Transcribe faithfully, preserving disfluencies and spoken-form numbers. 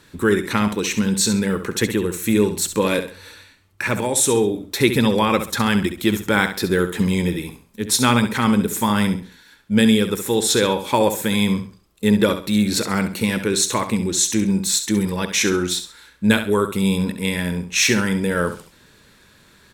great accomplishments in their particular fields, but have also taken a lot of time to give back to their community. It's not uncommon to find many of the Full Sail Hall of Fame inductees on campus talking with students, doing lectures, networking, and sharing their